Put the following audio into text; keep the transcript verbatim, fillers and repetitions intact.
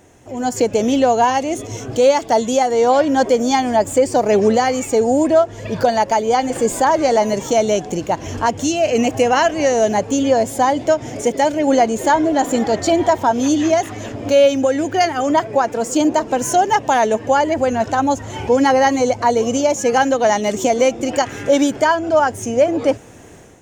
Unos siete mil hogares que hasta el día de hoy no tenían un acceso regular y seguro y con la calidad necesaria a la energía eléctrica. Aquí en este barrio de Don Atilio de Salto se están regularizando unas ciento ochenta familias que involucran a unas cuatrocientas personas, para los cuales, bueno, estamos con una gran alegría llegando con la energía eléctrica, evitando accidentes.